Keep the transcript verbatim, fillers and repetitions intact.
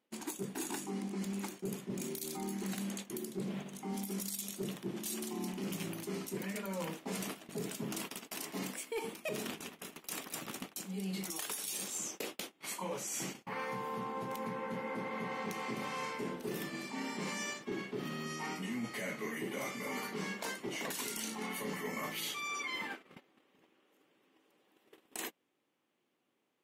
You need to do this. Of course. New Cadbury Dark Milk. Chocolate for grown-ups.